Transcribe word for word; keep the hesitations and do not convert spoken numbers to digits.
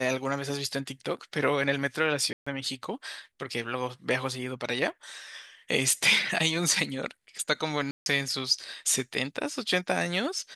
alguna vez has visto en TikTok, pero en el metro de la Ciudad de México, porque luego viajo seguido para allá, este, hay un señor que está como, no sé, en sus setentas, ochenta años,